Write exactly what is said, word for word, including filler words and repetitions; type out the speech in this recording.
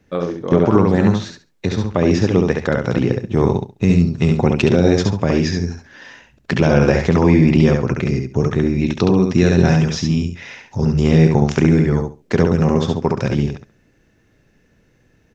Yo por lo menos esos países los descartaría. Yo en, en cualquiera de esos países, la verdad es que no viviría porque, porque vivir todos los días del año así, con nieve, con frío, yo creo que no lo soportaría.